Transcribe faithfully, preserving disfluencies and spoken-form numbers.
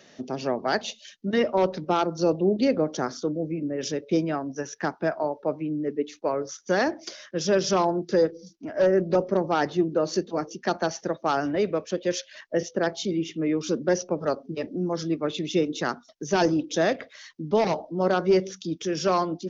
szantażować. My od bardzo długiego czasu mówimy, że pieniądze z K P O powinny być w Polsce, że rząd doprowadził do sytuacji katastrofalnej, bo przecież straciliśmy już bezpowrotnie możliwość wzięcia zaliczek, bo Morawiecki czy rząd i